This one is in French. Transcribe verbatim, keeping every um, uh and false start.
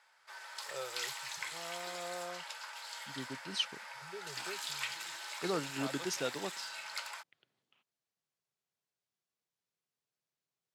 Euh, ce sera... Il est B T S, je crois. Non, non, B T S, et non, le B T S, c'est à droite.